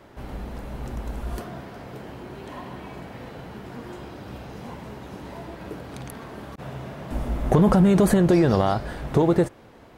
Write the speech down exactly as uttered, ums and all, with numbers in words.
この亀戸線というのは東武鉄